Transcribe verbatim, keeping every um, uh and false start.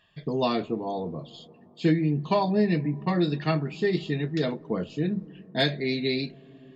the lives of all of us. So you can call in and be part of the conversation if you have a question at eight eight